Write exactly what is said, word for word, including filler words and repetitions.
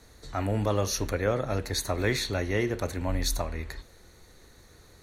amb un valor superior al que estableix la Llei de Patrimoni Històric.